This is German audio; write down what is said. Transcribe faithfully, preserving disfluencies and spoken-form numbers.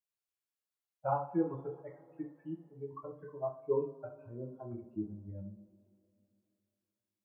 Dafür muss es explizit in den Konfigurationsdateien angegeben werden.